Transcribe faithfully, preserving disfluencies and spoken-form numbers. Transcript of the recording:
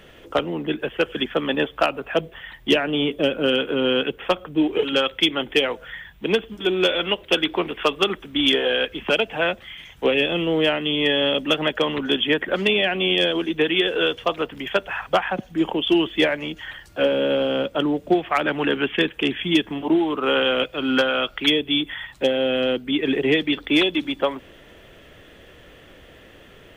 قانون للاسف اللي فما ناس قاعده تحب يعني تفقدوا القيمه نتاعو. بالنسبه للنقطه اللي كنت تفضلت باثارتها وهي انه يعني بلغنا كونه الجهات الامنيه يعني والاداريه تفضلت بفتح بحث بخصوص يعني الوقوف على ملابسات كيفيه مرور القيادي بالارهابي القيادي بتنظيم